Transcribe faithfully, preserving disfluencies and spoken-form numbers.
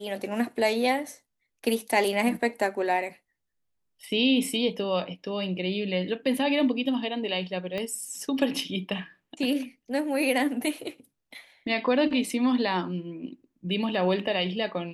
no tiene unas playas cristalinas espectaculares. Sí, sí, estuvo, estuvo increíble. Yo pensaba que era un poquito más grande la isla, pero es súper chiquita. Sí, no es muy grande. Me acuerdo que hicimos la, mm, dimos la vuelta a la isla con